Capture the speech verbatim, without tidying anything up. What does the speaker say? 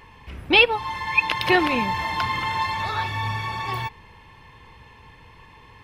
Mabel, come here.